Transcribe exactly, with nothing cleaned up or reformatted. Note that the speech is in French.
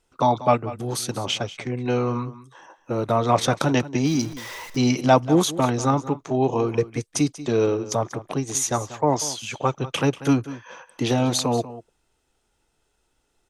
quand on parle de bourse dans chacune, euh, dans, dans chacun des pays. Et la bourse, par exemple, pour euh, les petites euh, entreprises ici en France, je crois que très peu, déjà, elles sont